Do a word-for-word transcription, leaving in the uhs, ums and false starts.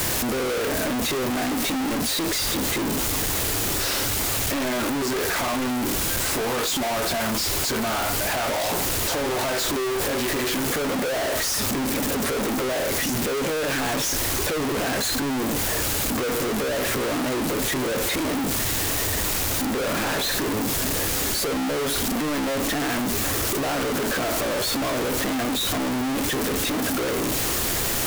until nineteen sixty-two. And was it common for smaller towns to not have a total high school education? For the blacks, for the blacks, they had high, total high school, but the blacks were unable to attend the high school. So most, during that time, a lot of the uh, smaller towns only went to the tenth grade.